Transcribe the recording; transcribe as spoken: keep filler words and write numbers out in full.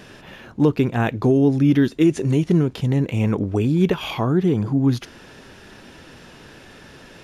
Looking at goal leaders, it's Nathan MacKinnon and Wade Harding, who was